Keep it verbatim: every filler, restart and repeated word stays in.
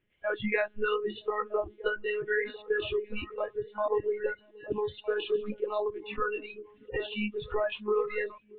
As you guys know, we started off Sunday a very special week, like it's probably the, the most special week in all of eternity, as Jesus Christ rode in